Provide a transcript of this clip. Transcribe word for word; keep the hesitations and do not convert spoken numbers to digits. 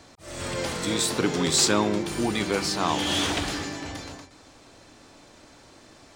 Distribuição universal.